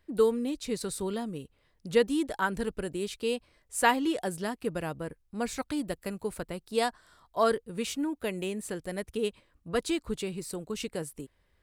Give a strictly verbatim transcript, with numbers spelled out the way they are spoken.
دوم نے چھ سو سولہ میں جدید آندھرا پردیش کے ساحلی اضلاع کے برابر مشرقی دکن کو فتح کیا اور وشنو کنڈین سلطنت کے بچے کھچے حصوں کو شکست دی۔